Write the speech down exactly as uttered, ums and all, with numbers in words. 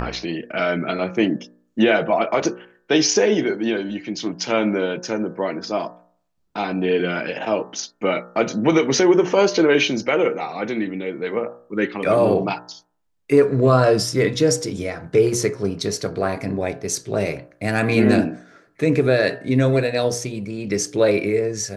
actually. Um, and I think, yeah, but I, I, they say that, you know, you can sort of turn the turn the brightness up and it uh, it helps. But I, were the, so were the first generations better at that? I didn't even know that they were. Were they kind of like more matte? It was yeah, just, yeah, basically just a black and white display. And I mean, mm. the, think of it, you know what an L C D display is?